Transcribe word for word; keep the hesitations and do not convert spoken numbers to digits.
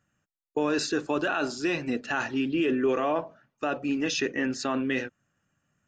با استفاده از ذهن تحلیلی لورا و بینش انسان محور